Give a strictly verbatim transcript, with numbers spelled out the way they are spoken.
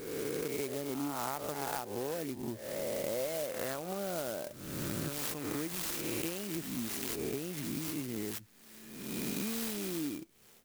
pegando ali mapa metabólico, é, é uma, são coisas bem difíceis, bem difíceis mesmo. E